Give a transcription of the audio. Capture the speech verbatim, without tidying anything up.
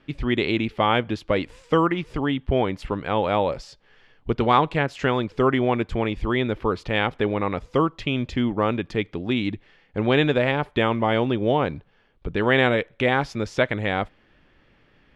eighty-three to eighty-five, despite thirty-three points from El Ellis. With the Wildcats trailing thirty-one to twenty-three in the first half, they went on a thirteen two run to take the lead and went into the half down by only one. But they ran out of gas in the second half